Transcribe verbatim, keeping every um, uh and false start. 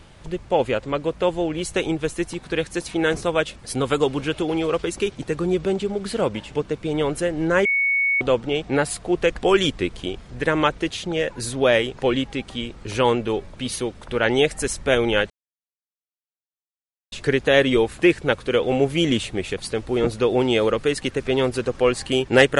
Gdy powiat ma gotową listę inwestycji, które chce sfinansować z nowego budżetu Unii Europejskiej i tego nie będzie mógł zrobić, bo te pieniądze najprawdopodobniej na skutek polityki, dramatycznie złej polityki rządu PiSu, która nie chce spełniać kryteriów tych, na które umówiliśmy się wstępując do Unii Europejskiej, te pieniądze do Polski najprawdopodobniej